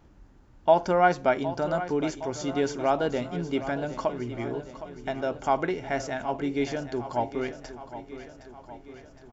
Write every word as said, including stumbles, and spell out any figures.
authorised by internal police procedures rather than independent court review, and the public has an obligation to cooperate.